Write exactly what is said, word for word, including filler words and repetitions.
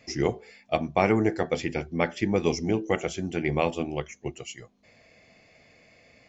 Constitució empara una capacitat màxima dos mil quatre-cents animals en l'explotació.